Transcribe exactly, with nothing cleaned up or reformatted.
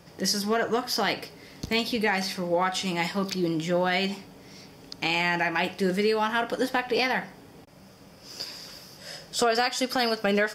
this is what it looks like. Thank you guys for watching. I hope you enjoyed. And I might do a video on how to put this back together. So I was actually playing with my Nerf